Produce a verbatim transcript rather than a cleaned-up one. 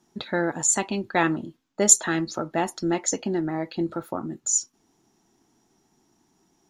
her a second Grammy, this time for Best Mexican American Performance.